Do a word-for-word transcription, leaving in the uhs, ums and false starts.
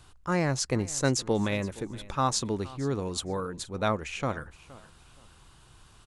I ask any sensible man if it was possible to hear those words without a shudder.